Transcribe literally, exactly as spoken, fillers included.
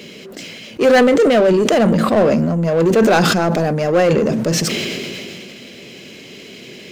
Y realmente mi abuelita era muy joven, ¿no? Mi abuelita trabajaba para mi abuelo y después